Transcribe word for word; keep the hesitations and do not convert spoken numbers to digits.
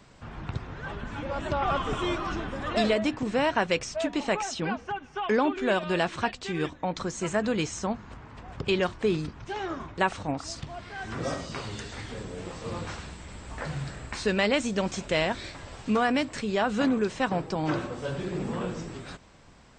Il a découvert avec stupéfaction l'ampleur de la fracture entre ces adolescents et leur pays, la France. Ce malaise identitaire, Mohamed Tria veut nous le faire entendre.